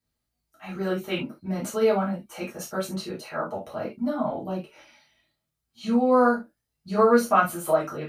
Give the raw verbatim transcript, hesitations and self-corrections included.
I really think mentally I wanna take this person to a terrible place. No, like, your your response is likely